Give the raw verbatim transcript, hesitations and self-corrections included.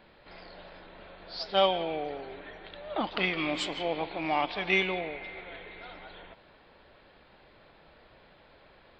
استووا أقيموا صفوفكم واعتدلوا